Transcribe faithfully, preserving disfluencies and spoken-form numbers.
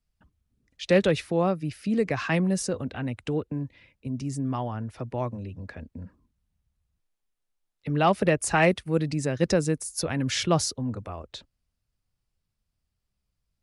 Stellt euch vor, wie viele Geheimnisse und Anekdoten in diesen Mauern verborgen liegen könnten. Im Laufe der Zeit wurde dieser Rittersitz zu einem Schloss umgebaut.